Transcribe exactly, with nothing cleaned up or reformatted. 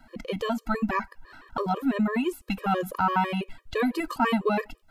it, it does bring back a lot of memories because I don't do client work